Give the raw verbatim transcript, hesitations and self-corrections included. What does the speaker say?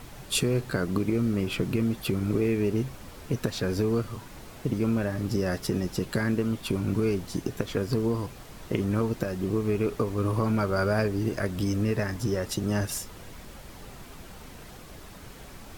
Cweka guri omu maisho g'emicungwa ebiri etashazibweho eri omu rangi ya kinekye kandi emicungwa egi etashazibweho eine obutaagi bubiri oburiho amababi abiri againe erangi ya kinyaatsi.